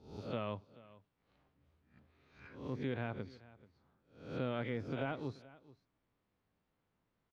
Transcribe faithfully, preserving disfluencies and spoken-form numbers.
So we'll see what happens. So okay, so that was